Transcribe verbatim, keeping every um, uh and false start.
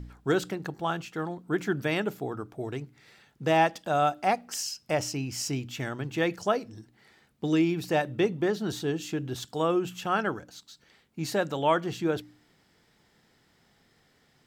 Risk and Compliance Journal, Richard Vandeford reporting that uh, ex-S E C Chairman Jay Clayton believes that big businesses should disclose China risks. He said the largest U S